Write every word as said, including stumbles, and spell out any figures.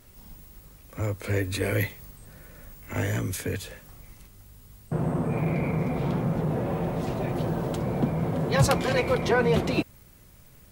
Well played, Joey. I am fit. Yes, a very good journey indeed.